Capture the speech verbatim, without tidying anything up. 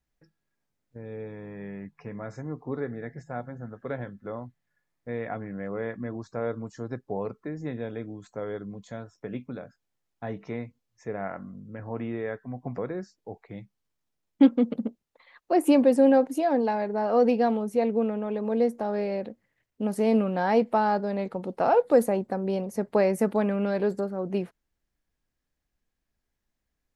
Eh, ¿qué más se me ocurre? Mira que estaba pensando, por ejemplo, eh, a mí me, ve- me gusta ver muchos deportes y a ella le gusta ver muchas películas. ¿Hay qué? ¿Será mejor idea como compradores o qué? Pues siempre es una opción, la verdad. O digamos, si a alguno no le molesta ver, no sé, en un iPad o en el computador, pues ahí también se puede, se pone uno de los dos audífonos.